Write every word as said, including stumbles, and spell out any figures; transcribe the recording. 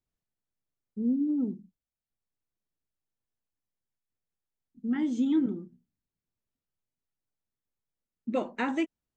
Hum, imagino. Bom, aveia.